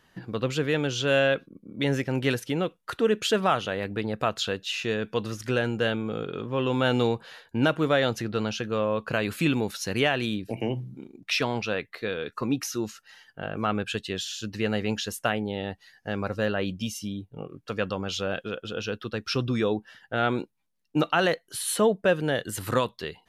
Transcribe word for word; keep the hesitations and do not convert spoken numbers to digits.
Bo dobrze wiemy, że język angielski, no, który przeważa, jakby nie patrzeć, pod względem wolumenu napływających do naszego kraju filmów, seriali, mhm. książek, komiksów. Mamy przecież dwie największe stajnie Marvela i D C. No, to wiadomo, że, że, że tutaj przodują. No ale są pewne zwroty,